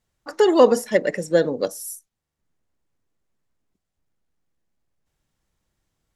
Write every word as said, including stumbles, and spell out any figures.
اكتر هو بس هيبقى كسبان وبس.